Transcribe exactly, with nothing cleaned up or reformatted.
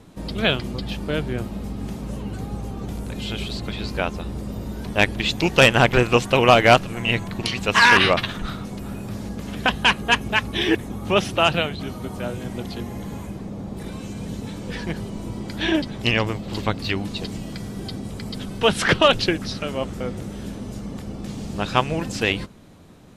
Wiem, bo się pojawiłem. Także wszystko się zgadza. Jakbyś tutaj nagle dostał laga, to by mnie kurwica strzeliła. Postaram się specjalnie dla ciebie. Nie miałbym kurwa gdzie uciec. Podskoczyć trzeba wtedy. Na hamulce ich.